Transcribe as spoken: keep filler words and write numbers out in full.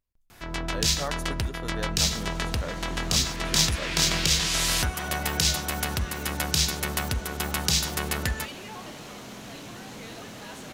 Alltagsbegriffe werden nach Möglichkeit durch Anführungszeichen bezeichnet.